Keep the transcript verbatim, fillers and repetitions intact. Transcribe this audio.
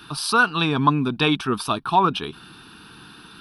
Certainly among the data of psychology,